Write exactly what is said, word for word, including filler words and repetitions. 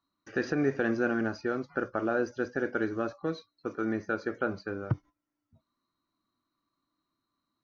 Existeixen diferents denominacions per parlar dels tres territoris bascos sota administració francesa.